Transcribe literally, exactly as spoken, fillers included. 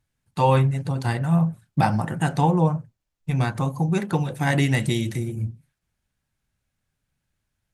tôi nên tôi thấy nó bảo mật rất là tốt luôn, nhưng mà tôi không biết công nghệ Fire ai đi là gì thì